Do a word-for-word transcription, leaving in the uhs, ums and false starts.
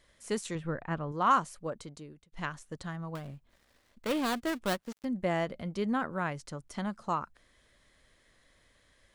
Sisters were at a loss what to do to pass the time away. They had their breakfast in bed and did not rise till ten o'clock.